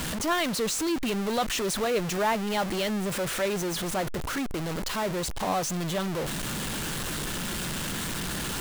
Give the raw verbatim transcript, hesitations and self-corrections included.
At times, her sleepy and voluptuous way of dragging out the ends of her phrases was like the creeping of a tiger's paws in the jungle.